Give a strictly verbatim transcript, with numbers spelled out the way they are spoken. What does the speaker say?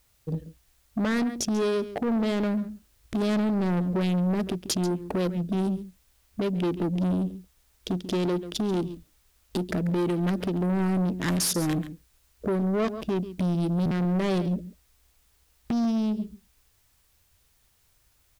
Man tye kumeno pien onyo gweng ma kitiyo kwedgi me gedogi kikelo ki i kabedo ma kilwongo ni Aswan kun woto ki i pii nam Nile.